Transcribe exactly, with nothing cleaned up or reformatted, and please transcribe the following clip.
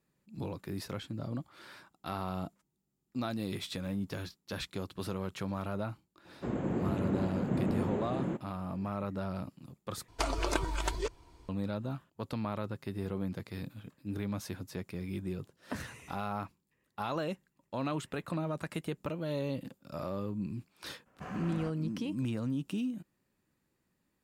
bolo kedy strašne dávno. A na nej ešte není ťaž, ťažké odpozorovať, čo má rada. Má rada, keď je holá a má rada prsk. Veľmi rada. Potom má rada, keď jej robím také grimasy, hociaké, jak idiot. A, ale ona už prekonáva také tie prvé um, mílniky. mílniky